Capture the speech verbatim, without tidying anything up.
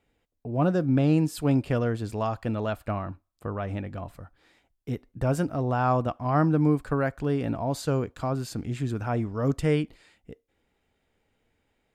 One of the main swing killers is locking the left arm for a right-handed golfer. It doesn't allow the arm to move correctly, and also it causes some issues with how you rotate.